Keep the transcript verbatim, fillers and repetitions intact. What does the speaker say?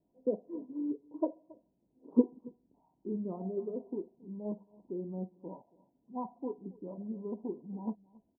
In your neighborhood most famous for what food is your neighborhood most